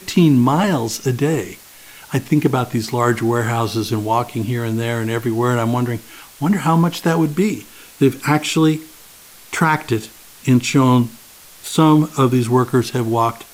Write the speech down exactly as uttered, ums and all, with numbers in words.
fifteen miles a day. I think about these large warehouses and walking here and there and everywhere, and I'm wondering, wonder how much that would be. They've actually tracked it and shown some of these workers have walked